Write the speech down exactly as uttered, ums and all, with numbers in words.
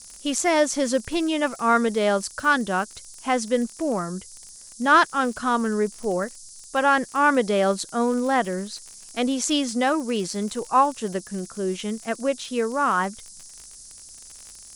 He says his opinion of Armadale's conduct has been formed not on common report, but on Armadale's own letters, and he sees no reason to alter the conclusion at which he arrived